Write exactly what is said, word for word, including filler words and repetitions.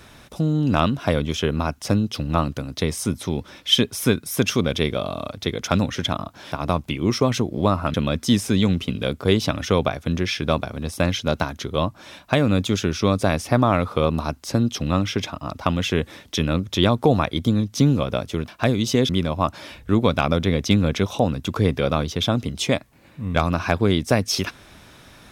通南还有就是马村、重昂等这四处是四四处的这个这个传统市场啊，达到比如说是五万韩什么祭祀用品的可以享受百分之十到百分之三十的打折。还有呢就是说在塞马尔和马村、重昂市场啊，他们是只能只要购买一定金额的，就是还有一些币的话，如果达到这个金额之后呢，就可以得到一些商品券，然后呢还会在其他